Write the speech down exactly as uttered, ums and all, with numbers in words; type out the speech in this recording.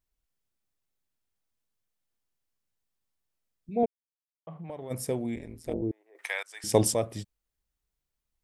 مو مرة نسوي نسوي هيك زي صلصات.